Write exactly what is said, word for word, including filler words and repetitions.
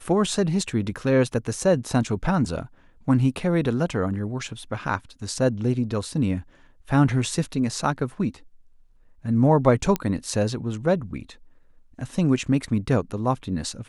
For said history declares that the said Sancho Panza, when he carried a letter on your worship's behalf to the said Lady Dulcinea, found her sifting a sack of wheat, and more by token it says it was red wheat, a thing which makes me doubt the loftiness of